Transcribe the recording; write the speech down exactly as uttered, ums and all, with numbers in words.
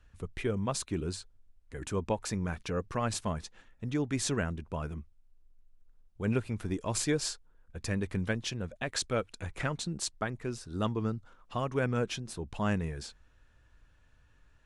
For pure musculars, go to a boxing match or a prize fight and you'll be surrounded by them. When looking for the osseous, attend a convention of expert accountants, bankers, lumbermen, hardware merchants or pioneers.